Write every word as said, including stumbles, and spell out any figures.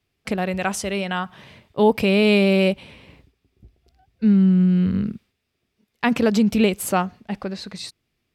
che la renderà serena, o che mm, anche la gentilezza, ecco, adesso che ci